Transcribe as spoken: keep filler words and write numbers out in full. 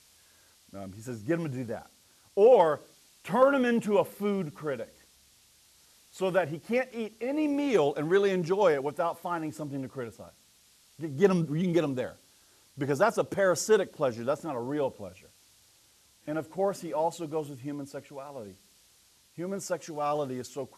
Um, he says, get him to do that. Or turn him into a food critic so that he can't eat any meal and really enjoy it without finding something to criticize. Get him, you can get him there. Because that's a parasitic pleasure. That's not a real pleasure. And of course, he also goes with human sexuality. Human sexuality is so